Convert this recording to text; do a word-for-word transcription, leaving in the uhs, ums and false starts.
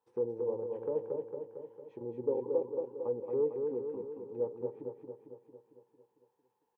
Seniz bana çıkarsa, şimdi bir de orada hani şeye çıkıyorsun, yaklaşık